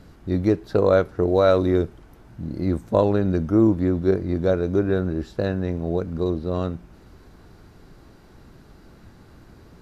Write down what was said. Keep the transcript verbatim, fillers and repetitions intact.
you get so after a while you you fall in the groove. You got you got a good understanding of what goes on.